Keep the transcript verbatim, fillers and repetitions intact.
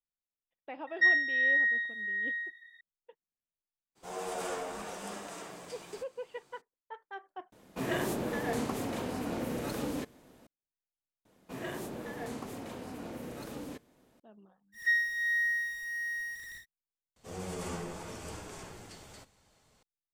แต่เขาเป็นคนดี เขาเป็นคนดี ประมาณ